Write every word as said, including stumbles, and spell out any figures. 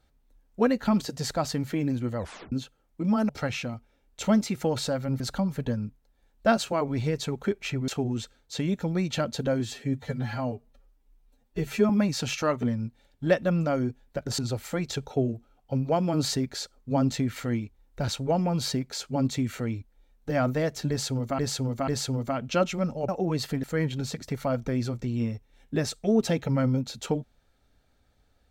When it comes to discussing feelings with our friends, we might not pressure twenty-four seven is confident. That's why we're here to equip you with tools so you can reach out to those who can help. If your mates are struggling, let them know that the numbers are free to call on one one six, one two three. That's one one six, one two three. They are there to listen without listen without listen without judgment or always feel three hundred sixty-five days of the year. Let's all take a moment to talk.